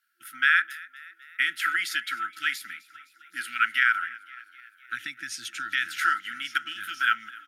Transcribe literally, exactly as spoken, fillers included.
With Matt and Teresa to replace me, is what I'm gathering. I think this is true. It's true. You need the both yes. of them